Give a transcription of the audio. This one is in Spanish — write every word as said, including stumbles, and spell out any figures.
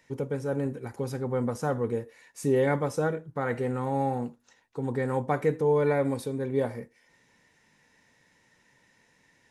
Me gusta pensar en las cosas que pueden pasar, porque si llegan a pasar, para que no, como que no opaque toda la emoción del viaje.